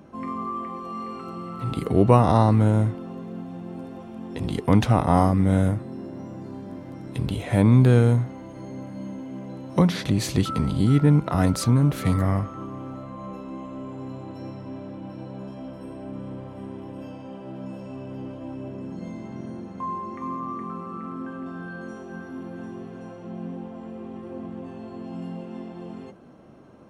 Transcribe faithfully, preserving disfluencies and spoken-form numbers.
in die Oberarme, in die Unterarme, in die Hände und schließlich in jeden einzelnen Finger.